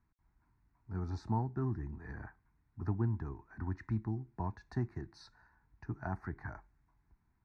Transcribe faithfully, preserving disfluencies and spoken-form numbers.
There was a small building there, with a window at which people bought tickets to Africa.